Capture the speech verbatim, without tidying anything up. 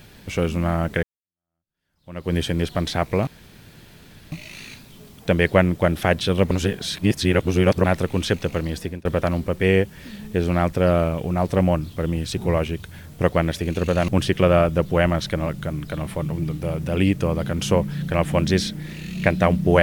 Això és una, crec, una condició indispensable. També quan, quan faig el no sé, giro, giro, un altre concepte per mi, estic interpretant un paper, és un altre, un altre món per mi psicològic, però quan estic interpretant un cicle de, de poemes que en el, que, que en el fons, d'elit o de cançó, que en el fons és cantar un poema,